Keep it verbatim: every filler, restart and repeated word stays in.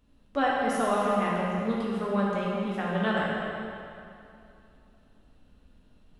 But, as so often happens, in looking for one thing, he found another.